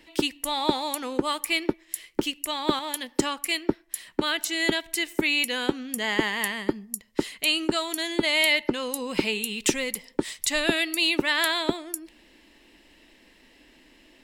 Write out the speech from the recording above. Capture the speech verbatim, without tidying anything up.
Keep on walking, keep on talking, marching up to freedom land. Ain't gonna let no hatred turn me round.